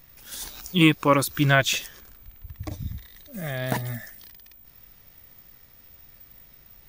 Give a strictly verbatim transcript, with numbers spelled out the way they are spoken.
i porozpinać e,